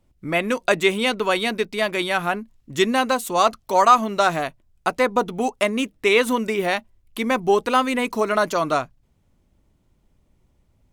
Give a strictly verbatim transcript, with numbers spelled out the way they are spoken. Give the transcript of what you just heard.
ਮੈਨੂੰ ਅਜਿਹੀਆਂ ਦਵਾਈਆਂ ਦਿੱਤੀਆਂ ਗਈਆਂ ਹਨ ਜਿਨ੍ਹਾਂ ਦਾ ਸੁਆਦ ਕੌੜਾ ਹੁੰਦਾ ਹੈ ਅਤੇ ਬਦਬੂ ਇੰਨੀ ਤੇਜ਼ ਹੁੰਦੀ ਹੈ ਕਿ ਮੈਂ ਬੋਤਲਾਂ ਵੀ ਨਹੀਂ ਖੋਲ੍ਹਣਾ ਚਾਹੁੰਦਾ।